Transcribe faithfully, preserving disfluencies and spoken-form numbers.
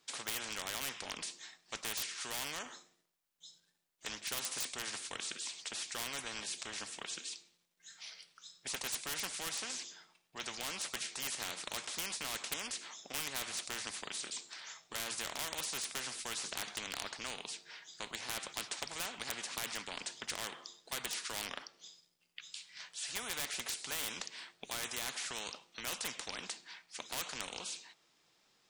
covalent or ionic bonds, but they're stronger than just dispersion forces, just stronger than dispersion forces. We said dispersion forces were the ones which these have. Alkenes and alkanes only have dispersion forces, whereas there are also dispersion forces acting in alkanols. But we have, on top of that, we have these hydrogen bonds, which are quite a bit stronger. So here we've actually explained why the actual melting point for alkanols